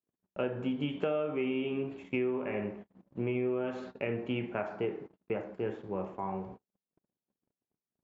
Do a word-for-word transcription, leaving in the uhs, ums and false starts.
a digital weighing scale and numerous empty plastic buckets were found.